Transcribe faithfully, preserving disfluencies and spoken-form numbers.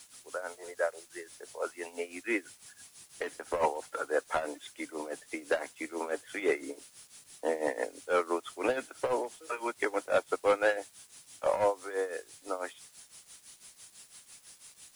بودن، یعنی در حوزه استفاده نیریز اتفاق افتاده. پنج کیلومتری ده کیلومتری این رودخونه اتفاق افتاده بود که متاسفانه آب ناشی